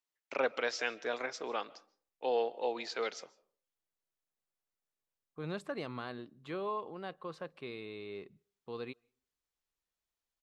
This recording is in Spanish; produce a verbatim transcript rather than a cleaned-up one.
represente al restaurante o, o viceversa. Pues no estaría mal. Yo una cosa que podría